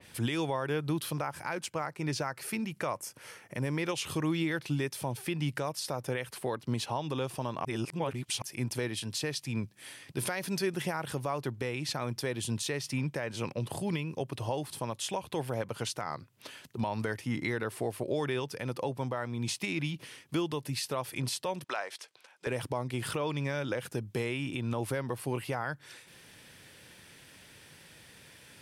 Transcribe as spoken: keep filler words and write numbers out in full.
Leeuwarden doet vandaag uitspraak in de zaak Vindicat. Een inmiddels gerouilleerd lid van Vindicat staat terecht voor het mishandelen van een adolescent in tweeduizend zestien. De vijfentwintigjarige Wouter B. zou in tweeduizend zestien tijdens een ontgroening op het hoofd van het slachtoffer hebben gestaan. De man werd hier eerder voor veroordeeld en het Openbaar Ministerie wil dat die straf in stand blijft. De rechtbank in Groningen legde B. in november vorig jaar